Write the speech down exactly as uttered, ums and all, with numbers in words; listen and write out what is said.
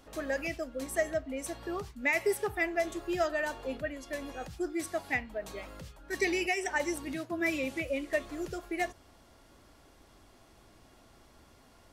आपको लगे तो वही साइज आप ले सकते हो। मैं तो इसका फैन बन चुकी हूँ, अगर आप एक बार यूज करेंगे तो आप खुद भी इसका फैन बन जाएंगे। तो चलिए गाइज, आज इस वीडियो को मैं यहीं पे एंड करती हूँ। तो फिर आप